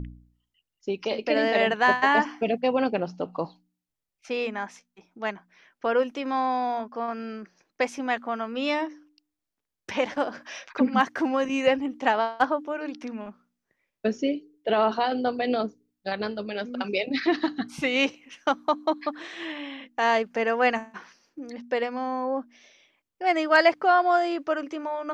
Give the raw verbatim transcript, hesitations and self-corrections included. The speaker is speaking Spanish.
Sí, qué, pero qué de verdad... Pero qué bueno que nos tocó. Sí, no, sí. Bueno, por último, con pésima economía, pero con más comodidad en el trabajo, por último. Pues sí, trabajando menos, ganando menos también. Sí. Ay, pero bueno, esperemos... Bueno, igual es cómodo y por último uno